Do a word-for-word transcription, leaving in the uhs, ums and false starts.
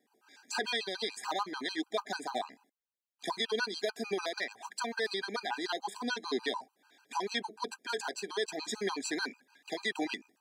참여인원이 사만 명에 육박한 상황. 경기도는 이 같은 논란에 확정된 이름은 아니라고 선을 그으며 경기북부특별자치도의 정식 명칭은 경기도민,